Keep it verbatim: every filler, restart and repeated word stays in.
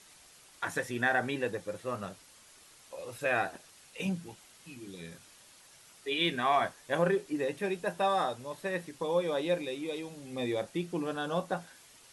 asesinar a miles de personas. O sea, es imposible. Sí, no, es horrible. Y de hecho ahorita estaba, no sé si fue hoy o ayer, leí ahí un medio artículo, una nota,